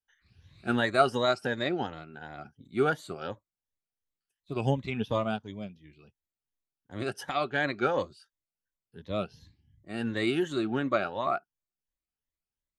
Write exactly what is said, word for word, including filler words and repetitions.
And like that was the last time they won on uh, U S soil. So the home team just automatically wins usually. I mean, that's how it kind of goes. It does. And they usually win by a lot.